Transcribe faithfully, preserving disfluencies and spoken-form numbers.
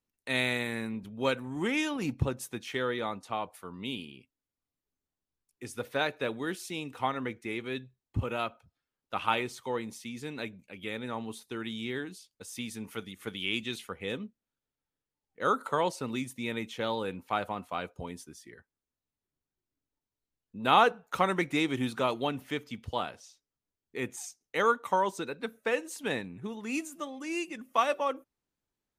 And what really puts the cherry on top for me is the fact that we're seeing Connor McDavid put up the highest scoring season again in almost thirty years, a season for the for the ages for him. Erik Karlsson leads the N H L in five on five points this year. Not Connor McDavid, who's got one fifty plus. It's Erik Karlsson, a defenseman who leads the league in five on